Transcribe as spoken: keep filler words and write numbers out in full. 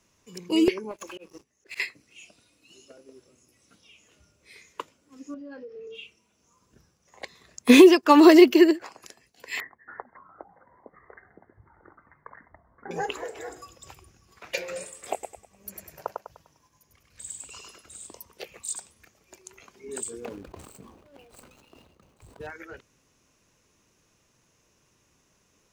जो कम हो जाए